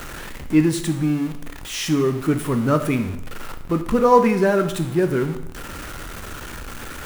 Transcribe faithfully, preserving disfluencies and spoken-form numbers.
It is to be sure good for nothing, but put all these atoms together,